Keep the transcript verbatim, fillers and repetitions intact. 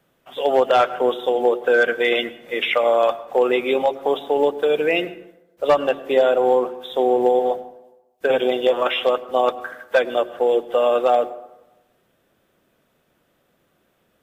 az óvodákról szóló törvény és a kollégiumokról szóló törvény. Az amnesztiáról szóló törvényjavaslatnak tegnap volt az